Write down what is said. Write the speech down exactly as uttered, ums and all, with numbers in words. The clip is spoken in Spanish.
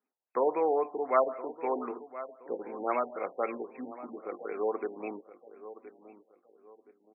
Todo otro barco solo terminaba trazando círculos alrededor del mundo.